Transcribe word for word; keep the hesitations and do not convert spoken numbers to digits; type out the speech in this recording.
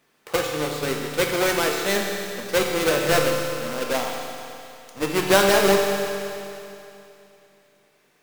personal Savior. Take away my sin and take me to heaven when I die. And if you've done that,